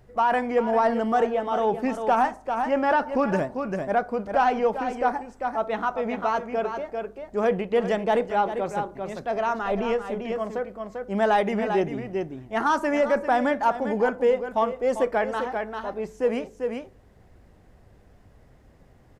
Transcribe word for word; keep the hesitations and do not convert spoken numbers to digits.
पा रहे होंगे ये मोबाइल नंबर ये हमारा ऑफिस का है, ये मेरा खुद है खुद है मेरा खुद का है, ये ऑफिस का है। आप यहाँ पे भी बात करके करके जो है डिटेल जानकारी प्राप्त कर सकते हैं। इंस्टाग्राम आईडी है सिटी कॉन्सेप्ट, ईमेल आईडी भी दे दी दे दी यहाँ से भी अगर पेमेंट आपको गूगल पे फोन पे से करना है, आप इससे भी इससे भी